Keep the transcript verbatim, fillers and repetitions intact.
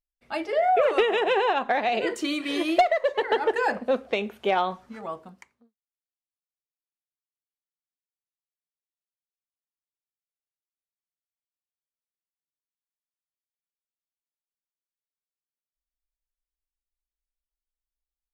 I do. All right. Your T V. Sure, I'm good. Thanks, Gail. You're welcome.